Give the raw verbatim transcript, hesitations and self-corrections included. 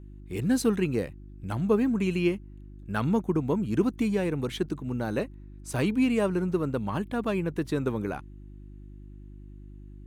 என்ன சொல்றீங்க? நம்பவே முடியலையே! நம்ம குடும்பம் இருபத்தி ஐயாயிரம் வருஷத்துக்கு முன்னால சைபீரியாவிலிருந்து வந்த மால்டா பாய் இனத்த சேர்ந்தவங்களா?